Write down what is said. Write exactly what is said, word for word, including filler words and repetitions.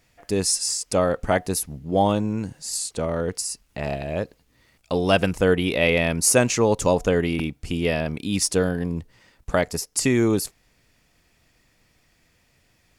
Practice start. Practice one starts at eleven thirty a.m. Central, twelve thirty p.m. Eastern. Practice two is